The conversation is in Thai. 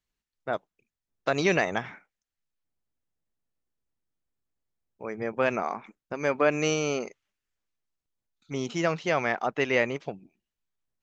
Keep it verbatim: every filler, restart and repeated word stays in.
แบบตอนนี้อยู่ไหนนะโอ้ยเมลเบิร์นเหรอแล้วเมลเบิร์นนี่มีที่ท่องเที่ยวไหมออสเตรเลียนี่ผม